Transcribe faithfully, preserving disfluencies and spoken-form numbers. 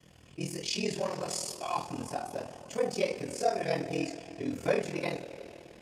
is that she is one of the Spartans. That's the twenty-eight Conservative M Ps who voted against